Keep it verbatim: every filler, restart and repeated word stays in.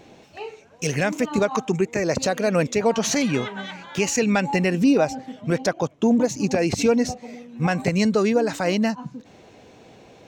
El gran festival costumbrista de la Chacra nos entrega otro sello, que es el mantener vivas nuestras costumbres y tradiciones, manteniendo viva la faena